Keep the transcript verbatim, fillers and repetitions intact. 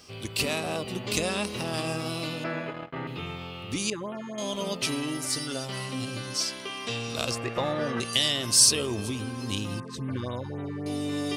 Look out, look out. Beyond all truths and lies lies the only answer we need to know.